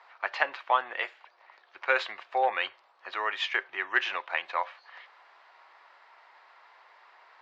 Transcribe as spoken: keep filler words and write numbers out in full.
I tend to find that if the person before me has already stripped the original paint off,